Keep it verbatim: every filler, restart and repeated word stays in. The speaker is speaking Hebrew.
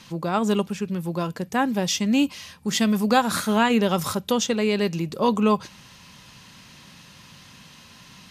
מבוגר, זה לא פשוט מבוגר קטן, והשני הוא שהמבוגר אחראי לרווחתו של הילד, לדאוג לו,